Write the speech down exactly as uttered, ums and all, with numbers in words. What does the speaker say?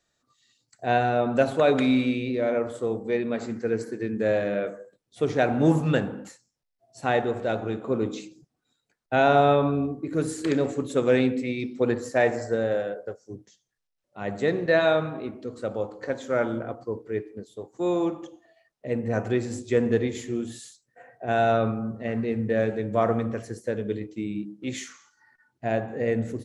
Um, that's why we are also very much interested in the social movement side of the agroecology. Um, because, you know, food sovereignty politicizes the, the food agenda. It talks about cultural appropriateness of food, and it addresses gender issues um, and in the, the environmental sustainability issue. And, and food